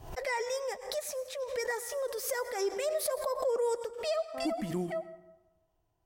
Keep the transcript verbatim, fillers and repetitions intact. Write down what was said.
A galinha que sentiu um pedacinho do céu cair bem no seu cocuruto. Piu, piu. O peru